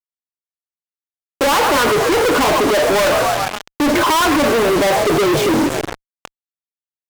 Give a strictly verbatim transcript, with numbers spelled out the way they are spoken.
But I found it difficult to get work because of the investigations.